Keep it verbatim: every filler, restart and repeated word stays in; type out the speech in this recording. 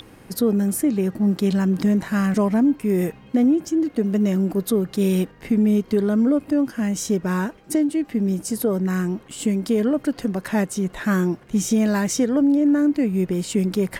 做能是列公给南端他若然句那你今的对不能够做给平民对南落端看是吧占据平民制作能选给落的团不开机堂提醒那些农业人对预备选给